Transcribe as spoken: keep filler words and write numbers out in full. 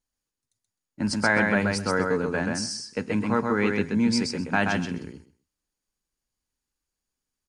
Inspired by historical events, it incorporated music and pageantry.